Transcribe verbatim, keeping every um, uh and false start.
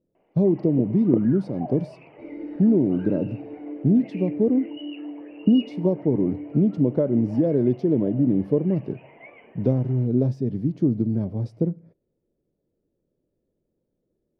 Automobilul nu s-a întors? Nu, Grad. Nici vaporul? Nici vaporul, nici măcar în ziarele cele mai bine informate. Dar la serviciul dumneavoastră?